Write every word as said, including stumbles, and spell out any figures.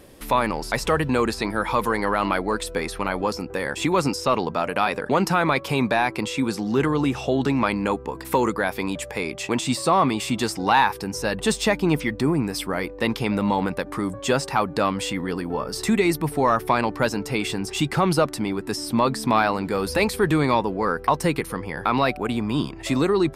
Finals, I started noticing her hovering around my workspace when I wasn't there. She wasn't subtle about it either. One time I came back and she was literally holding my notebook, photographing each page. When she saw me, she just laughed and said, "Just checking if you're doing this right." Then came the moment that proved just how dumb she really was. Two days before our final presentations, she comes up to me with this smug smile and goes, "Thanks for doing all the work. I'll take it from here." I'm like, "What do you mean?" She literally